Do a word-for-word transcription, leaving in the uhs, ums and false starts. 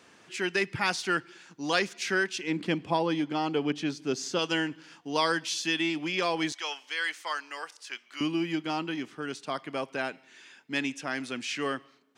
They pastor Life Church in Kampala, Uganda, which is the southern large city. We always go very far north to Gulu, Uganda. You've heard us talk about that many times, I'm sure.